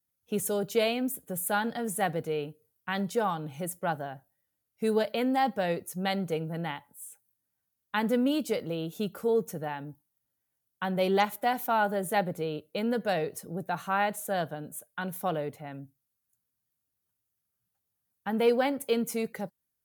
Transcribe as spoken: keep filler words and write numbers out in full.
he saw James the son of Zebedee and John his brother, who were in their boat mending the nets. And immediately he called to them, and they left their father Zebedee in the boat with the hired servants and followed him. And they went into Capernaum.